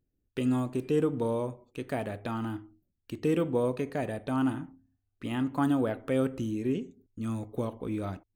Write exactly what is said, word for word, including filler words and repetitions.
Pingo kitedo boo ki kado atona kitedo boo ki kado atona pien konyo wek pe otiri nyo okwok oyot.